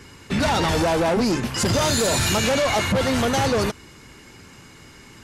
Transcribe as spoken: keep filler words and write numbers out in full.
Bigla ng Wawawi. Sa Guangzhou, maglaro at pwedeng manalo